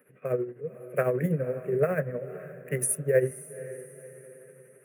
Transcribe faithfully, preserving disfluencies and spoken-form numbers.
al fraŭlino de Lanjo, ke siaj